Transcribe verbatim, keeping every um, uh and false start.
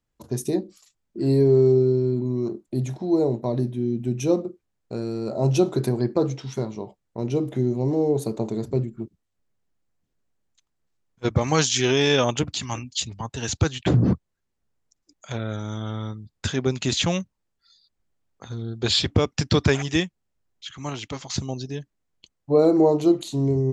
tester. Et, euh, et du coup, ouais, on parlait de, de job. Euh, un job que tu n'aimerais pas du tout faire, genre. Un job que vraiment, ça t'intéresse pas du tout. Euh, bah, moi, je dirais un job qui m'in- qui ne m'intéresse pas du tout. Euh, très bonne question. Euh, bah, je sais pas, peut-être toi, t'as une idée? Parce que moi, là, j'ai pas forcément d'idée. Ouais, moi, un job qui me,